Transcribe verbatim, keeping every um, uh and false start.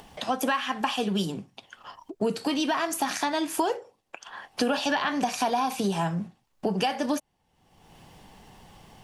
تحطي بقى حبة حلوين وتكوني بقى مسخنة الفرن، تروحي بقى مدخلاها فيها. وبجد بص